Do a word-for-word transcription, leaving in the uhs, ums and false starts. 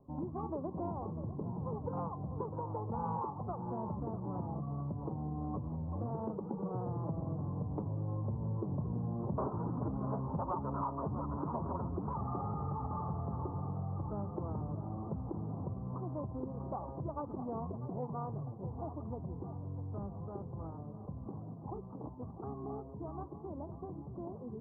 Par Adrien Roman François-Xavier. Requête de un mot qui a marqué l'actualité et les